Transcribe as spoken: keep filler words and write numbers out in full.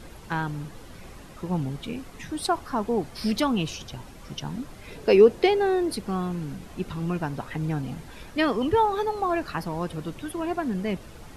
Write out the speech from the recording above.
암 그거 뭐지? 추석하고 구정에 쉬죠. 구정. 그러니까 요때는 지금 이 박물관도 안 여네요. 그냥 은평 한옥마을에 가서 저도 투숙을 해 봤는데